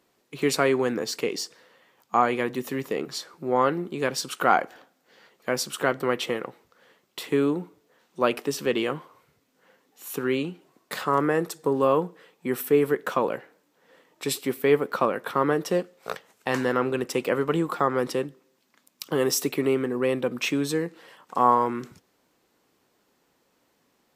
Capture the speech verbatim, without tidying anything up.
here's how you win this case. Uh, you got to do three things. One, you got to subscribe. You got to subscribe to my channel. Two, like this video. Three, comment below your favorite color. Just your favorite color. Comment it, and then I'm going to take everybody who commented. I'm going to stick your name in a random chooser. Um...